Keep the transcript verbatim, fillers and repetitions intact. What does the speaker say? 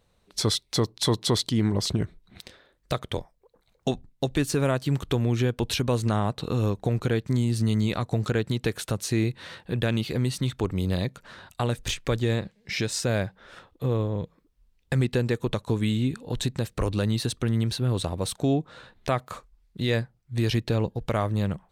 Co, co, co, co s tím vlastně? Takto. O, opět se vrátím k tomu, že je potřeba znát uh, konkrétní znění a konkrétní textaci daných emisních podmínek, ale v případě, že se uh, emitent jako takový ocitne v prodlení se splněním svého závazku, tak je věřitel oprávněn